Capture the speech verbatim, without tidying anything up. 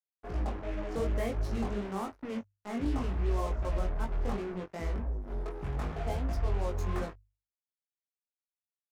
so that you do not miss any video of our upcoming hotel. Thanks for watching the